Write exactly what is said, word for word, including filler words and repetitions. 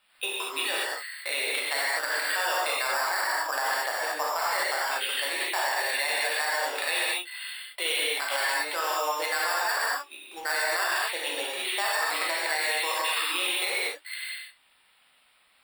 incluido eh, que se haya reflejado en Navarra con la aceptación por parte del Partido Socialista de la idea de verdad del rey del Parlamento de Navarra, y una vez más se mimetiza con ese nacionalismo excluyente